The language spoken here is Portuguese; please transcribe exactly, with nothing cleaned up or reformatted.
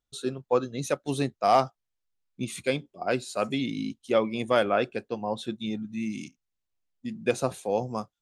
você não pode nem se aposentar e ficar em paz, sabe? E que alguém vai lá e quer tomar o seu dinheiro de, de, dessa forma.